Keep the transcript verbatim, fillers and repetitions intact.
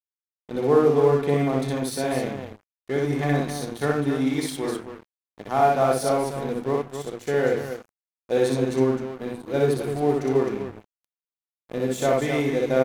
And the word of the Lord came unto him, saying, Go thee hence, and turn to the eastward, and hide thyself in the brooks of Cherith, that is in the Jordan, that is before Jordan. And it shall be that thou